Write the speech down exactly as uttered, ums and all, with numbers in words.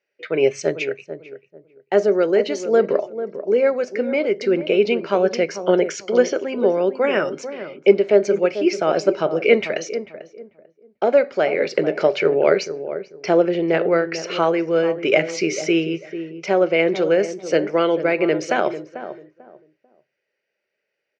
twentieth century. As a religious liberal, Lear was committed to engaging politics on explicitly moral grounds in defense of what he saw as the public interest. Other players in the culture wars, television networks, Hollywood, the F C C, televangelists, and Ronald Reagan himself,